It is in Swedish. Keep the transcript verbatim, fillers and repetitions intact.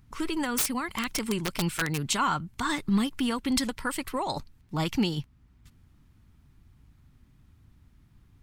including those who aren't actively looking for a new job but might be open to the perfect role, like me.